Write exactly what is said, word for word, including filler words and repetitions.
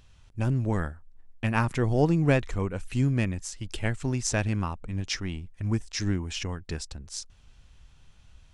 None were, and after holding Redcoat a few minutes he carefully set him up in a tree and withdrew a short distance.